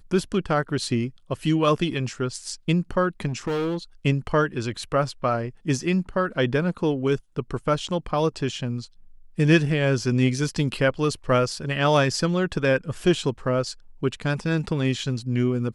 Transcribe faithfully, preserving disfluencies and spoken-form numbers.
This plutocracy, a few wealthy interests, in part controls, in part is expressed by, is in part identical with the professional politicians, and it has in the existing capitalist press an ally similar to that official press which continental nations knew in the